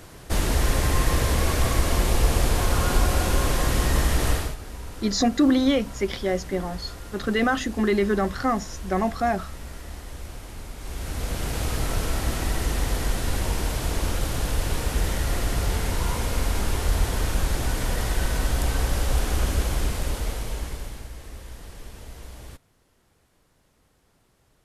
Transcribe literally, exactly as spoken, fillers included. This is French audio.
Ils sont oubliés, s'écria Espérance. Votre démarche eût comblé les vœux d'un prince, d'un empereur.